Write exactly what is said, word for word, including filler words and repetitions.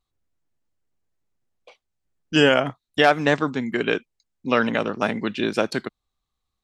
Yeah. Yeah, I've never been good at learning other languages. I took a